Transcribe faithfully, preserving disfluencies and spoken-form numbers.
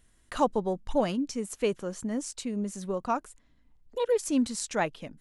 culpable point, his faithlessness to Missus Wilcox, never seemed to strike him.